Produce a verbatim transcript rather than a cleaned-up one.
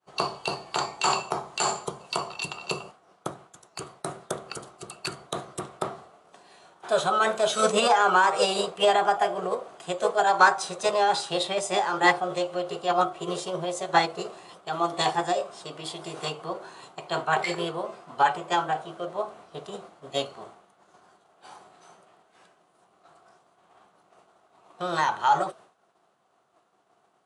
তো সম্মানিত সুধী, আমার এই পেয়ারা পাতাগুলো থেতো করা বা ছেঁচে নেওয়া শেষ হয়েছে। আমরা এখন দেখবো এটি কেমন ফিনিশিং হয়েছে বা এটি কেমন দেখা যায় সেই বিষয়টি দেখব। একটা বাটি নেব, বাটিতে আমরা কি করব এটি দেখব। না ভালো